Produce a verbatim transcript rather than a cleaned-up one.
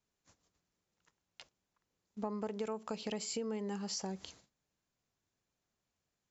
бомбардировка хиросимы и нагасаки